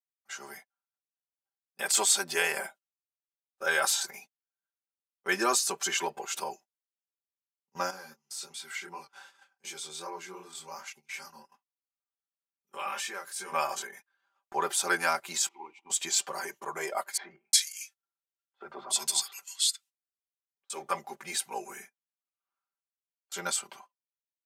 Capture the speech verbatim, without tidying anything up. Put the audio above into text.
Šovi. Něco se děje. To je jasný. Viděl jsi, co přišlo poštou? Ne, jsem si všiml, že se založil zvláštní šanon. Dva naši akcionáři podepsali nějaký společnosti z Prahy prodej akcí. Co je to za blbost? Jsou tam kupní smlouvy. Přinesu to.